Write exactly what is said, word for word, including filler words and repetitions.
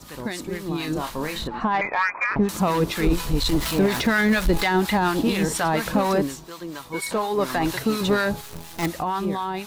Print review, high poetry, the return of the downtown East Side poets, the soul of Vancouver, and online